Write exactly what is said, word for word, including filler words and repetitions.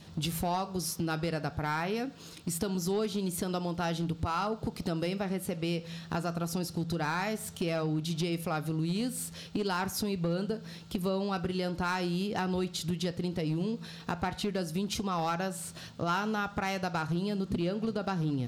de fogos na beira da praia. Estamos hoje iniciando a montagem do palco, que também vai receber as atrações culturais, que é o D J Flávio Luiz e Larson e Banda, que vão abrilhantar aí a noite do dia trinta e um, a partir das vinte e uma horas, lá na Praia da Barrinha, no Triângulo da Barrinha.